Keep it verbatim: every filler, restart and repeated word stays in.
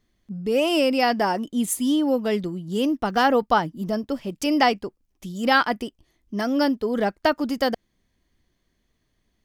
ಬೇ ಏರಿಯಾದಾಗ್ ಈ ಸಿ.ಇ.ಒ.ಗಳ್ದು ಏನ್ ಪಗಾರೋಪಾ ಇದಂತೂ ಹೆಚ್ಚಿನ್ದಾಯ್ತು, ತೀರಾ ಅತಿ, ನಂಗಂತೂ ರಕ್ತ ಕುದೀತದ.